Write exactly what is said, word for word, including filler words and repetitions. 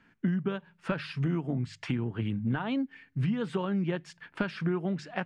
über Verschwörungstheorien. Nein, wir sollen jetzt Verschwörungserzählungen